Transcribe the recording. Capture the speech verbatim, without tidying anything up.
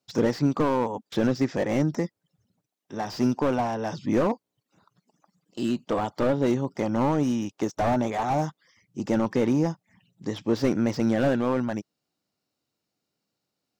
tres, cinco opciones diferentes. Las cinco la, las vio y to, a todas le dijo que no y que estaba negada y que no quería. Después se, me señala de nuevo el manicomio.